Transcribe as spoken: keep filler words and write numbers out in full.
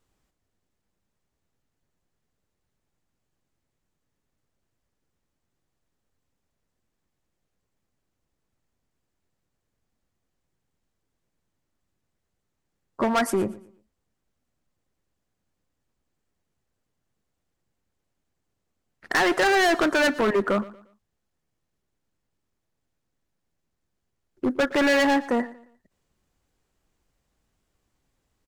¿Cómo así? Hábitos del control del público. ¿Y por qué lo dejaste?